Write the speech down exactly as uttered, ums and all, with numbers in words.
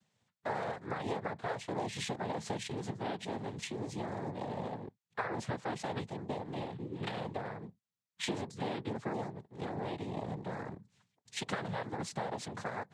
Uh, my yoga coach relationship, I would say she was a virgin when she was young. Uh, I was her first anything but me. And um, she's a very beautiful young, young lady. And um, she kind of had a little status and crap.